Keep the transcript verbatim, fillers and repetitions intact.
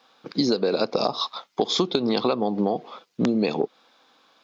Isabelle Attard pour soutenir l'amendement numéro